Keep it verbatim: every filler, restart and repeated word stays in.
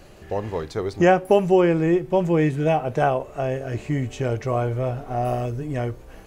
Bonvoy too, isn't it? Yeah, Bonvoy, Bonvoy is without a doubt a, a huge uh, driver. Uh, you know,